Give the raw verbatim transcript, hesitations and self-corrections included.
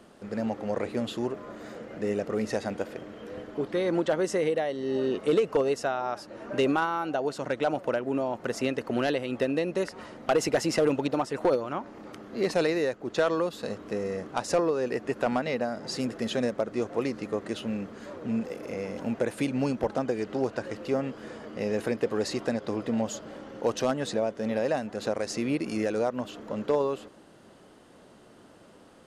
Tenemos como región sur de la provincia de Santa Fe. Usted muchas veces era el, el eco de esas demandas o esos reclamos por algunos presidentes comunales e intendentes. Parece que así se abre un poquito más el juego, ¿no? Y esa es la idea, escucharlos, este, hacerlo de, de esta manera, sin distinciones de partidos políticos, que es un, un, eh, un perfil muy importante que tuvo esta gestión eh, del Frente Progresista en estos últimos ocho años y la va a tener adelante, o sea, recibir y dialogarnos con todos.